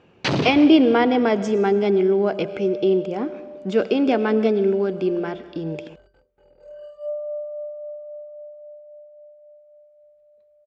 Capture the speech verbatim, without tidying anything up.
En din mane ma ji mang'eny luwo e piny India? Jo India mang'eny luwo din mar Hindi.